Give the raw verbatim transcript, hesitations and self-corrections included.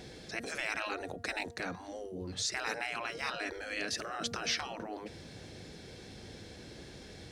Se ei vierellä niin kuin kenenkään muun. Siellähän ei ole jälleenmyyjä, siellä on ainoastaan showroom.